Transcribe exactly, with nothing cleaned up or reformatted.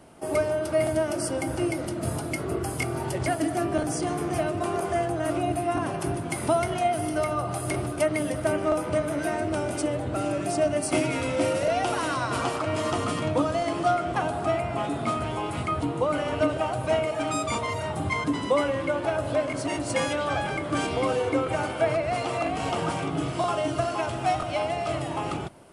Vuelven a sentir esta triste canción de amor de la vieja, oliendo que en el letargo de la noche parece decir volviendo café, volviendo café, volviendo café, sí señor, volviendo café.